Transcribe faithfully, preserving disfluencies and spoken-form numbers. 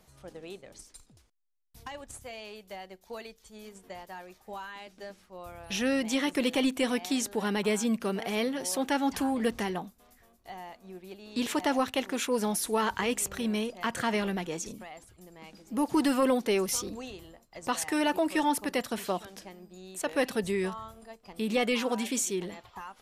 for the readers. Je dirais que les qualités requises pour un magazine comme Elle sont avant tout le talent. Il faut avoir quelque chose en soi à exprimer à travers le magazine. Beaucoup de volonté aussi, parce que la concurrence peut être forte, ça peut être dur, il y a des jours difficiles.